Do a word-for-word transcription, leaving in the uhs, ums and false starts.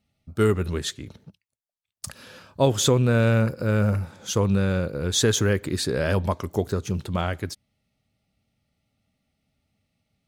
bourbon whisky. Overigens, zo'n, uh, uh, zo'n uh, Sazerac is een heel makkelijk cocktailtje om te maken.